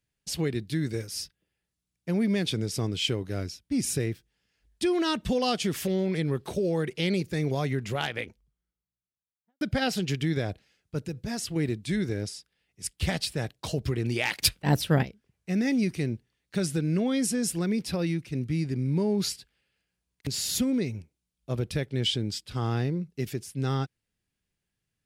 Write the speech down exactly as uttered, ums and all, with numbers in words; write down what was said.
best way to do this, and we mentioned this on the show, guys, be safe. Do not pull out your phone and record anything while you're driving. Have the passenger do that. But the best way to do this is catch that culprit in the act. That's right. And then you can, because the noises, let me tell you, can be the most consuming of a technician's time if it's not